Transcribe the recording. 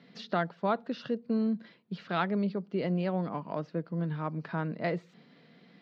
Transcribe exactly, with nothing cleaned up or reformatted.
stark fortgeschritten. Ich frage mich, ob die Ernährung auch Auswirkungen haben kann. Er ist